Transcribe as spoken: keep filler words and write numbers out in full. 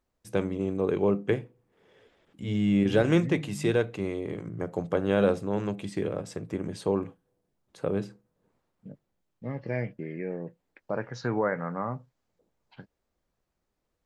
están viniendo de golpe y realmente quisiera que me acompañaras, ¿no? No quisiera sentirme solo, ¿sabes? No, no, tranqui, yo, ¿para qué soy bueno, no?